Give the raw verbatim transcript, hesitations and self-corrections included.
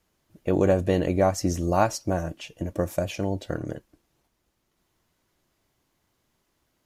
It would have been Agassi's last match in a professional tournament.